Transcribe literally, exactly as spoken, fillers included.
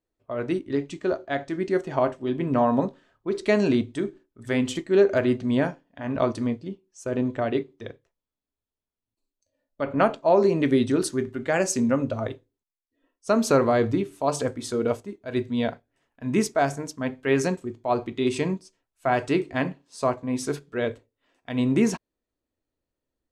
or the electrical activity of the heart will be normal, which can lead to ventricular arrhythmia and ultimately sudden cardiac death. But not all the individuals with Brugada syndrome die. Some survive the first episode of the arrhythmia, and these patients might present with palpitations, fatigue, and shortness of breath. And in these